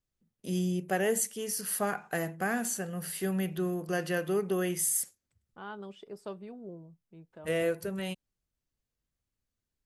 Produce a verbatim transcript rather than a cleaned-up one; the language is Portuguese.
E parece que isso fa- é, passa no filme do Gladiador dois. Ah, não, che- eu só vi o um, então. É, eu também.